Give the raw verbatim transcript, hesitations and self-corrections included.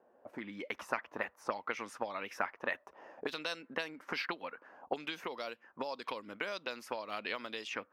fyller i exakt rätt saker som svarar exakt rätt. Utan den, den förstår. Om du frågar vad är korv med bröd, den svarar ja men det är kött